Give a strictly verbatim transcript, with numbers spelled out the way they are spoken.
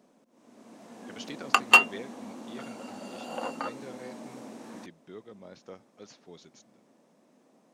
Er besteht aus den gewählten ehrenamtlichen Gemeinderäten und dem Bürgermeister als Vorsitzenden.